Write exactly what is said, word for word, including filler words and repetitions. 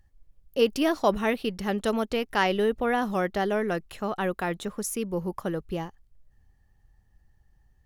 এতিয়া সভাৰ সিদ্ধান্তমতে কাইলৈৰ পৰা হৰতালৰ লক্ষ্য আৰু কাৰ্যসূচী বহুখলপীয়া